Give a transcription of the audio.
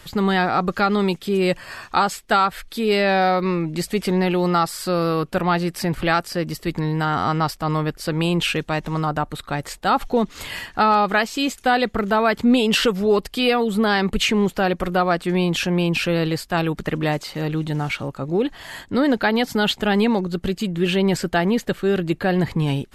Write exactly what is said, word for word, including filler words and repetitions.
Мы об экономике, о ставке, действительно ли у нас тормозится инфляция, действительно она становится меньше, и поэтому надо опускать ставку. В России стали продавать меньше водки, узнаем, почему стали продавать меньше, меньше ли стали употреблять люди наш алкоголь. Ну и, наконец, в нашей стране могут запретить движение сатанистов и радикальных